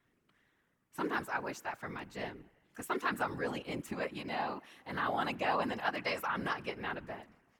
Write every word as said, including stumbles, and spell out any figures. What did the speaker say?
Sometimes I wish that for my gym, because sometimes I'm really into it, you know, and I want to go, and then other days I'm not getting out of bed.